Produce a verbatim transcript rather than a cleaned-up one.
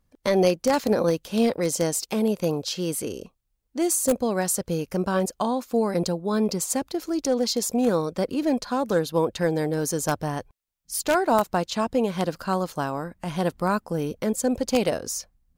And they definitely can't resist anything cheesy. This simple recipe combines all four into one deceptively delicious meal that even toddlers won't turn their noses up at. Start off by chopping a head of cauliflower, a head of broccoli, and some potatoes.